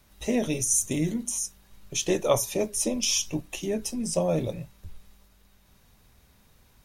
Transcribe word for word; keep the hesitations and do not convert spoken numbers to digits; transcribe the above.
Peristyls besteht aus vierzehn stuckierten Säulen.